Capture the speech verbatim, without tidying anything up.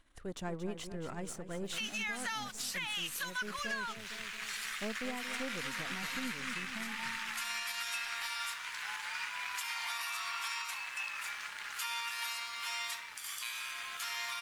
to which I reach through isolation and darkness and seize every pleasure, every activity that my fingers encounter.